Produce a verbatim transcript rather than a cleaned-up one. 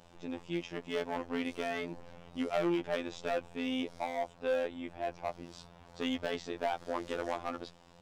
In the future, if you ever want to breed again, you only pay the stud fee after you've had puppies. So you basically at that point get a one hundred percent